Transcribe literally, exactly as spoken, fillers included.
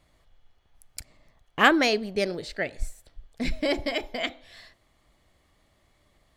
I may be dealing with stress.